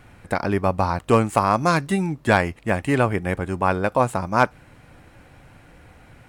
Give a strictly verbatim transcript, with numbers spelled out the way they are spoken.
จากอาลีบาบาจนสามารถยิ่งใหญ่อย่างที่เราเห็นในปัจจุบันแล้วก็สามารถ